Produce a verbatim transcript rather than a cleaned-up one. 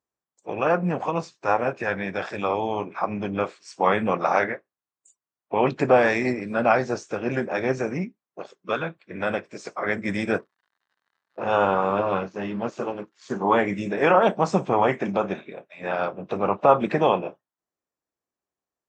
والله يا ابني مخلص امتحانات يعني داخل اهو الحمد لله في اسبوعين ولا حاجه. فقلت بقى ايه ان انا عايز استغل الاجازه دي، واخد بالك ان انا اكتسب حاجات جديده. آه زي مثلا اكتسب هوايه جديده. ايه رايك مثلا في هوايه البدل؟ يعني هي انت جربتها قبل كده ولا؟